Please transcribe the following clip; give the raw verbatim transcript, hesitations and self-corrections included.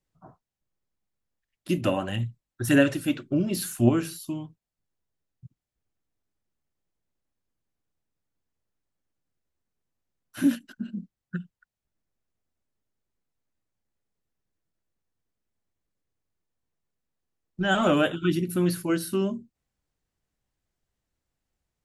Que dó, né? Você deve ter feito um esforço. Não, eu imagino que foi um esforço.